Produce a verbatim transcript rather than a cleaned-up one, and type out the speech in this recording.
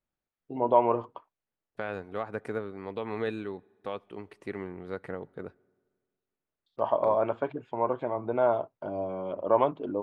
الموضوع مرهق. فعلا لوحدك كده الموضوع ممل، وبتقعد تقوم كتير من المذاكرة وكده. صراحة اه، انا فاكر في مرة كان عندنا آه رمد اللي